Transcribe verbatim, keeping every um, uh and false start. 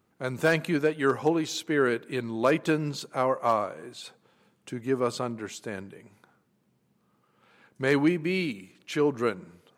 And thank you that your Holy Spirit enlightens our eyes to give us understanding. May we be children